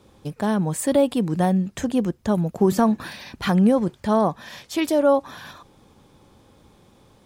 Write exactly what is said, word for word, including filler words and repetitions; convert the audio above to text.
그러니까 뭐 쓰레기 무단 투기부터 뭐 고성 방뇨부터 실제로